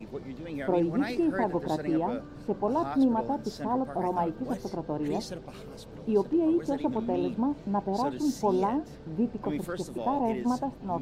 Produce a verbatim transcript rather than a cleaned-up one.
Προηγήθηκε η Φραγκοκρατία σε πολλά τμήματα της Γάλλο-Ρωμαϊκής Αυτοκρατορίας, η οποία είχε ως αποτέλεσμα να περάσουν πολλά δυτικοθρησκευτικά ρεύματα στην